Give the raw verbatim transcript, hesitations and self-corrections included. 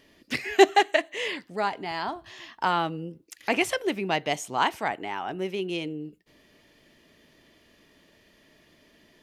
Right now, um, I guess I'm living my best life right now. I'm living in